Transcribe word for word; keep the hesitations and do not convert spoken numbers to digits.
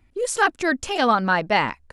You slapped your tail on my back.